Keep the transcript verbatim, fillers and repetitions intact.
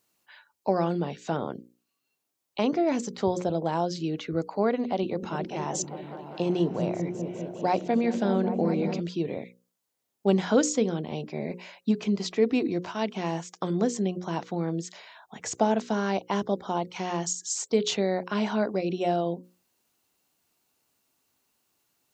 or on my phone. Anchor has the tools that allows you to record and edit your podcast anywhere, right from your phone or your computer. When hosting on Anchor, you can distribute your podcast on listening platforms like Spotify, Apple Podcasts, Stitcher, iHeartRadio.